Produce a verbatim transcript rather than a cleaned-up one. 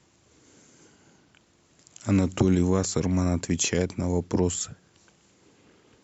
анатолий вассерман отвечает на вопросы